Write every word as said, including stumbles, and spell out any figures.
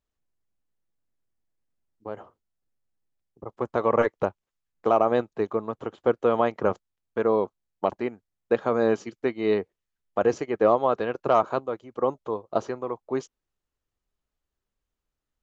Bueno, respuesta correcta, claramente, con nuestro experto de Minecraft. Pero, Martín, déjame decirte que parece que te vamos a tener trabajando aquí pronto, haciendo los quiz.